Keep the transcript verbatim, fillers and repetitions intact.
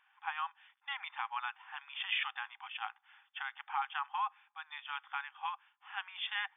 پیام نمیتواند همیشه شدنی باشد، چرا که پرچم‌ها و نجات غریق‌ها همیشه